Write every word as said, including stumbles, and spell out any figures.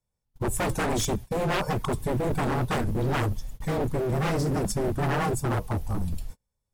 L'offerta ricettiva è costituita da hotel, villaggi, camping, residence di prevalenza o appartamenti.